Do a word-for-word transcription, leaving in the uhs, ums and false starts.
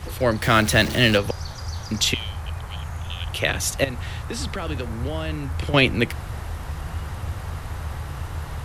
form content and it evolved into a podcast. And this is probably the one point in the